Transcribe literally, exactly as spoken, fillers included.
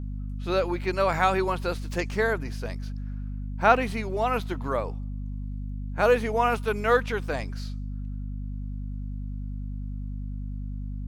so that we can know how he wants us to take care of these things. How does he want us to grow? How does he want us to nurture things?